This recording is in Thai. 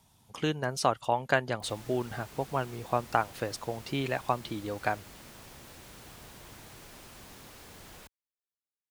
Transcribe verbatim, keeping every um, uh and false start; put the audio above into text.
คลื่นนั้นสอดคล้องกันอย่างสมบูรณ์หากพวกมันมีความต่างเฟสคงที่และความถี่เดียวกัน